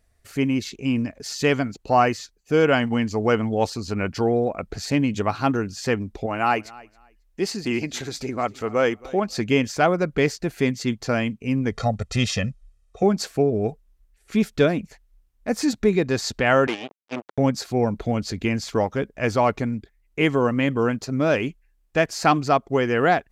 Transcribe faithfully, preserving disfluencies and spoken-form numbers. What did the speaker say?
finish in seventh place, thirteen wins, eleven losses and a draw, a percentage of one hundred seven point eight. This is the interesting one for me. Points against, they were the best defensive team in the competition. Points for, fifteenth. That's as big a disparity in points for and points against, Rocket, as I can ever remember. And to me, that sums up where they're at.